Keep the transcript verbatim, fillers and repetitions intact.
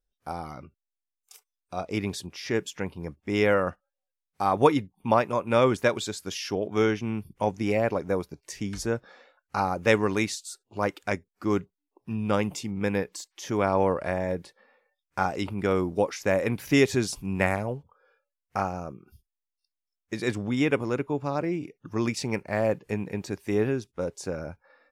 um, uh, eating some chips, drinking a beer. Uh, what you might not know is that was just the short version of the ad. Like, that was the teaser. Uh, they released, like, a good ninety-minute, two-hour ad. Uh, you can go watch that in theaters now. Um, it's, it's weird, a political party releasing an ad in, into theaters, but uh,